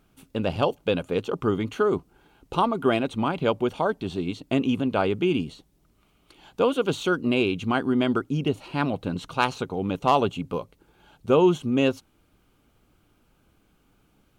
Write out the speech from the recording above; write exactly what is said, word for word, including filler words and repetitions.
and the health benefits are proving true. Pomegranates might help with heart disease and even diabetes. Those of a certain age might remember Edith Hamilton's classical mythology book. Those myths